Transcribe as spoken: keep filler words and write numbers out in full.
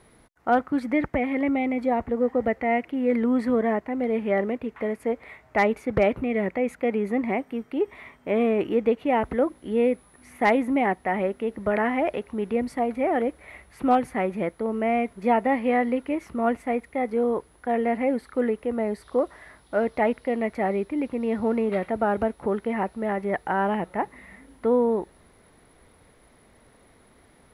और कुछ देर पहले मैंने जो आप लोगों को बताया कि ये लूज़ हो रहा था, मेरे हेयर में ठीक तरह से टाइट से बैठ नहीं रहा था, इसका रीज़न है क्योंकि ये देखिए आप लोग, ये साइज़ में आता है कि एक बड़ा है, एक मीडियम साइज़ है और एक स्मॉल साइज़ है। तो मैं ज़्यादा हेयर लेके स्मॉल साइज़ का जो कर्लर है उसको लेके मैं उसको टाइट करना चाह रही थी, लेकिन ये हो नहीं रहा था, बार बार खोल के हाथ में आ जा आ रहा था। तो